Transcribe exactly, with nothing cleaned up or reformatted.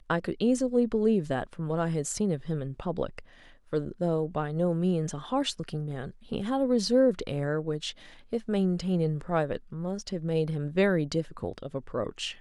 I could easily believe that from what I had seen of him in public, for though by no means a harsh-looking man, he had a reserved air which, if maintained in private, must have made him very difficult of approach.